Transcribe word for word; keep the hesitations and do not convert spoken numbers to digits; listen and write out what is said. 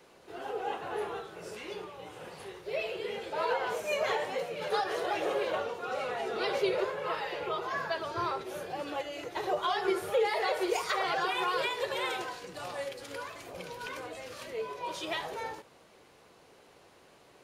She has.